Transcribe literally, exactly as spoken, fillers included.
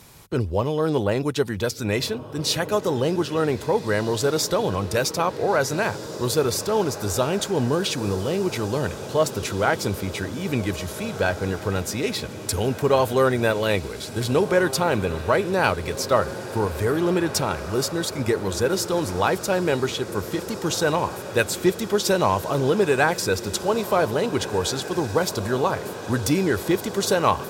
And want to learn the language of your destination? Then check out the language learning program Rosetta Stone on desktop or as an app. Rosetta Stone is designed to immerse you in the language you're learning. Plus, the True Accent feature even gives you feedback on your pronunciation. Don't put off learning that language. There's no better time than right now to get started. For a very limited time, listeners can get Rosetta Stone's lifetime membership for fifty percent off. That's fifty percent off unlimited access to twenty-five language courses for the rest of your life. Redeem your fifty percent off